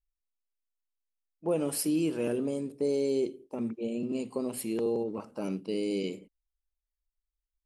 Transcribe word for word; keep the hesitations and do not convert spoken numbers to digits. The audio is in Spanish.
Bueno, sí, realmente también he conocido bastante